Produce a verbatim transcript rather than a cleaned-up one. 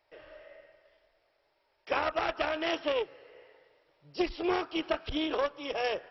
काबा जाने से जिस्मों की तकहीर होती है,